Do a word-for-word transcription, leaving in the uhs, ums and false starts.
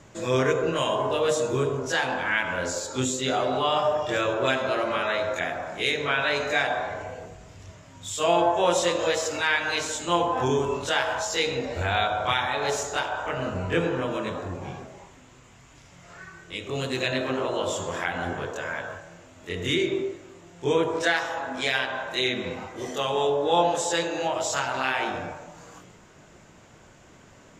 Ngurekno utawa wis goncang ares Gusti Allah dawuhan karo malaikat, "Eh malaikat, sapa sing wis nangisno bocah sing bapake wis tak pendem nang ngene bumi?" Iku ngendikanipun Allah Subhanahu wa taala. Jadi bocah yatim utawa wong sing mok salai